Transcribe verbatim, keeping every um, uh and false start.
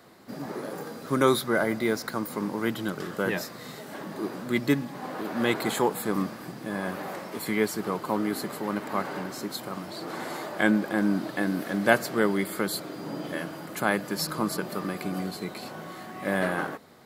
who knows where ideas come from originally, but yeah. we did make a short film uh, a few years ago called Music for One Apartment and Six Drummers, and and and and that's where we first uh, tried this concept of making music. Uh,